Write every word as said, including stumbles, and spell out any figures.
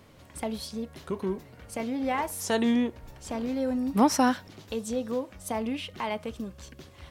Salut Philippe. Coucou. Salut Elias. Salut. Salut Léonie. Bonsoir. Et Diego, salut à la technique.